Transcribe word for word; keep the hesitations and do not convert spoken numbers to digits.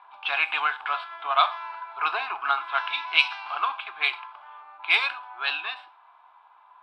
charitable trust द्वारा हृदय रुग्णांसाठी एक अनोखी भेट केअर वेलनेस